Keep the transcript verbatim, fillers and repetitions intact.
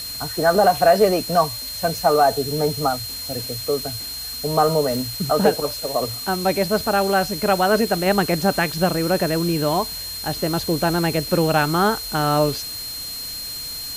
al final de la frase dic, no, s'han salvat, i dic, menys mal, perquè, escolta, un mal moment, el té qualsevol. Amb aquestes paraules creuades i també amb aquests atacs de riure que Déu-n'hi-do estem escoltant en aquest programa, els